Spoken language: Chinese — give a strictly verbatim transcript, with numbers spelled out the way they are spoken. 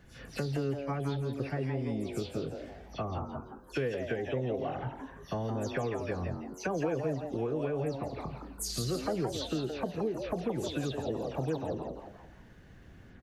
但是他就是不太愿意，就是啊、呃，对对，跟我玩，然后呢交流这样。但我也会，我我也会找他，只是他有事，他不会，他不会有事就找我，他不会找我。